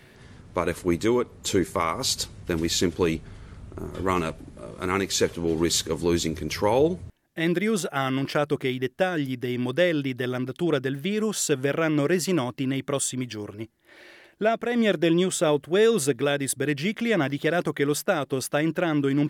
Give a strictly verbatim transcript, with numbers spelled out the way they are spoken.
But if we do it too fast, then we simply uh, run a, an unacceptable risk of losing control. Andrews ha annunciato che i dettagli dei modelli dell'andatura del virus verranno resi noti nei prossimi giorni. La premier del New South Wales, Gladys Berejiklian, ha dichiarato che lo Stato sta entrando in un